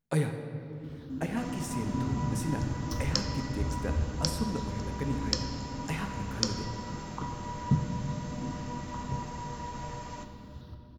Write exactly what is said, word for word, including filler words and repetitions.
ꯑꯌꯥ! ꯑꯩꯍꯥꯛꯀꯤ ꯁꯦꯟ-ꯊꯨꯝ ꯑꯁꯤꯅ ꯑꯩꯍꯥꯛꯀꯤ ꯇꯦꯛꯁꯇ ꯑꯁꯨꯝꯅ ꯑꯣꯏꯍꯜꯂꯛꯀꯅꯤ ꯍꯥꯏꯅ ꯑꯩꯍꯥꯛꯅ ꯈꯜꯂꯨꯗꯦ꯫